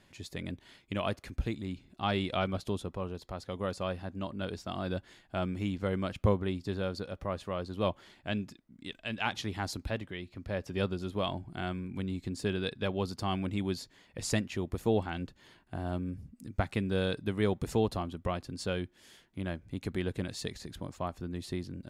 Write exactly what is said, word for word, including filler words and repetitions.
Interesting. And, you know, I'd completely, I, I must also apologise to Pascal Gross. I had not noticed that either. Um, he very much probably deserves a, a price rise as well. And and actually has some pedigree compared to the others as well. Um, when you consider that there was a time when he was essential beforehand, um, back in the, the real before times of Brighton. So, you know, he could be looking at six, six point five for the new season.